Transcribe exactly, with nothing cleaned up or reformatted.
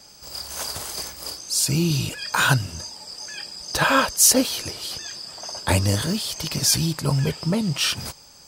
Sieh an! Tatsächlich, eine richtige Siedlung mit Menschen.